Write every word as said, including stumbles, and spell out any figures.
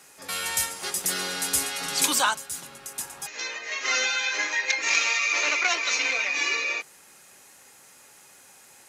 Scusate. Sono pronto, signore.